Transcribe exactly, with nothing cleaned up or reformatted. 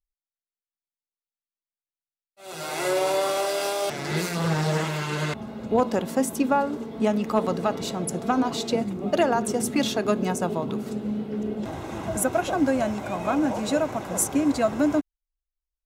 Water Festival, Janikowo dwa tysiące dwanaście, relacja z pierwszego dnia zawodów. Zapraszam do Janikowa nad Jezioro Pakowskie, gdzie odbędą